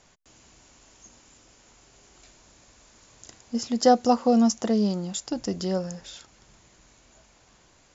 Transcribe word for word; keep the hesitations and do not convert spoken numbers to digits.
если у тебя плохое настроение что ты делаешь